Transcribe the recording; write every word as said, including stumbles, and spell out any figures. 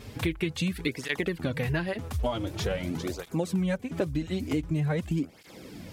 kit के chief executive का कहना है मौसमियाती तब्दीली एक निहायत ही